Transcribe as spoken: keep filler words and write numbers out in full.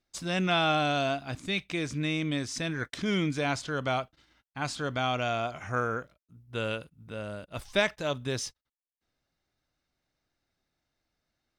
So then uh, I think his name is Senator Coons asked her about asked her about uh, her the the effect of this